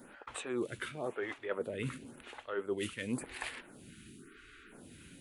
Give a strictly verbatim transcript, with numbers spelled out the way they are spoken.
to a car boot the other day, over the weekend,